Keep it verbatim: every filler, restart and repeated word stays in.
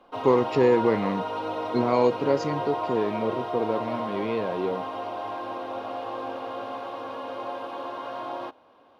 Porque, bueno, la otra siento que no recordarme de mi vida, yo.